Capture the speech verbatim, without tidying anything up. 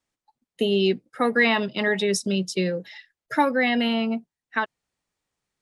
the program introduced me to programming,